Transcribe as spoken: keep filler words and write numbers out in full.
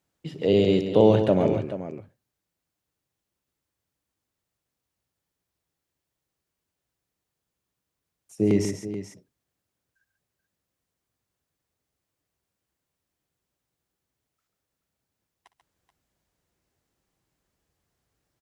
eh, todo está malo. Sí, sí, sí, sí.